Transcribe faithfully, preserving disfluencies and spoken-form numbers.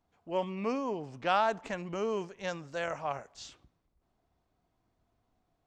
will move, God can move in their hearts.